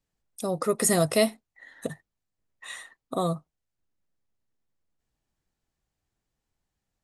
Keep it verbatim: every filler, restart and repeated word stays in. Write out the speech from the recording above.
어, 그렇게 생각해? 어,